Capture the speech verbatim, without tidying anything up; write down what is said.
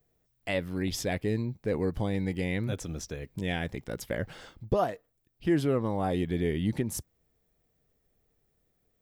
every second that we're playing the game. That's a mistake. Yeah, I think that's fair. But here's what I'm going to allow you to do. You can